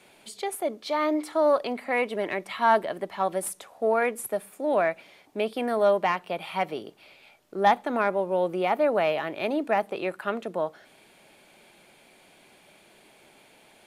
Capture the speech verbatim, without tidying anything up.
It's just a gentle encouragement or tug of the pelvis towards the floor, making the low back get heavy. Let the marble roll the other way on any breath that you're comfortable.